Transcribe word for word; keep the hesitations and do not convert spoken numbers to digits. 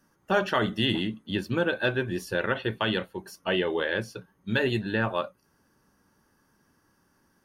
Touch I D yezmer ad d-iserreḥ i Firefox iOS ma yella